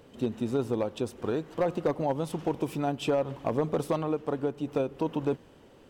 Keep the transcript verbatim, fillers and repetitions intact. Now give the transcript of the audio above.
Conștientizeze la acest proiect. Practic, acum avem suportul financiar, avem persoanele pregătite, totul de